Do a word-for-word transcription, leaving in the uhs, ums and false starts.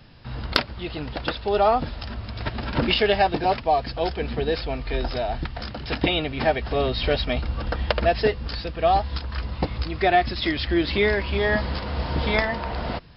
you can just pull it off. Be sure to have the glove box open for this one, because uh, it's a pain if you have it closed, trust me. That's it, slip it off. You've got access to your screws here, here, here,